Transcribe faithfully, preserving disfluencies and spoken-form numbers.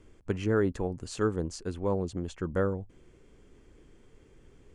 but Jerry told the servants as well as Mister Barrel.